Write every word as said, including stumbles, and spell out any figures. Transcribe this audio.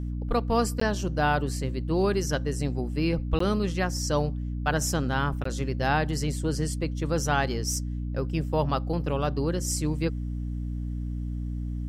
O propósito é ajudar os servidores a desenvolver planos de ação para sanar fragilidades em suas respectivas áreas. É o que informa a controladora Silvia